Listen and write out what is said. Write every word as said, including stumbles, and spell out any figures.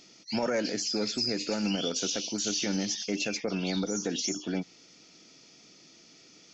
Morrell estuvo sujeto a numerosas acusaciones hechas por miembros del círculo.